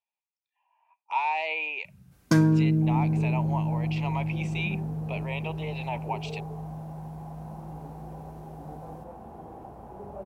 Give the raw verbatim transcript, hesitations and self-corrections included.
I did not, because I don't want Origin on my P C, but Randall did, and I've watched it.